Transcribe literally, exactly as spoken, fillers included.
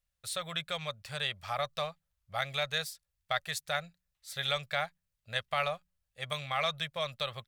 ଦେଶଗୁଡ଼ିକ ମଧ୍ୟରେ ଭାରତ, ବାଂଲାଦେଶ, ପାକିସ୍ତାନ, ଶ୍ରୀଲଙ୍କା, ନେପାଳ ଏବଂ ମାଳଦ୍ୱୀପ ଅନ୍ତର୍ଭୁକ୍ତ ।